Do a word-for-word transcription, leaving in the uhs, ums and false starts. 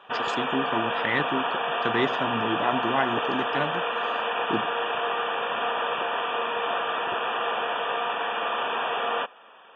شخصيته وكوّن حياته وك ابتدى يفهم ويبقى عنده وعي وكل الكلام ده وب